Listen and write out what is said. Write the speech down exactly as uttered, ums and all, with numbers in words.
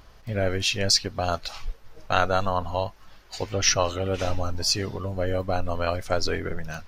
این روشی است که بعداً آنها خود را شاغل در مهندسی علوم و یا برنامه‌های فضایی ببینند.